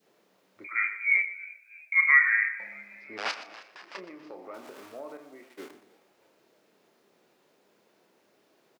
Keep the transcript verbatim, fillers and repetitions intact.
We are taking him for granted more than we should.